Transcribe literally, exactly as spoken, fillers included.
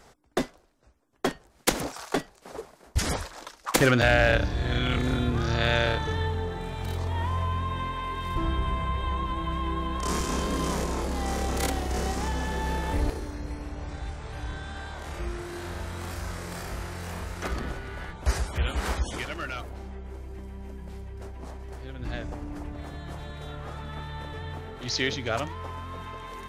Hit him in the head. Get him. Get him or no? Hit him in the head. You serious? You got him?